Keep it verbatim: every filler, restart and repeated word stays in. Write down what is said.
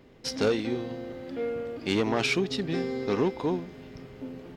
Стою, я машу тебе рукой,